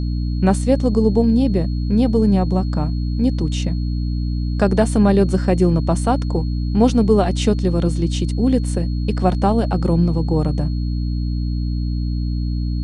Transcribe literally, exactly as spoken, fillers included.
На светло-голубом небе не было ни облака, ни тучи. Когда самолет заходил на посадку, можно было отчетливо различить улицы и кварталы огромного города.